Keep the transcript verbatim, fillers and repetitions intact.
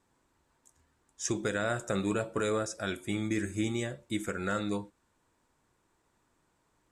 Superadas tan duras pruebas al fin Virginia y Fernando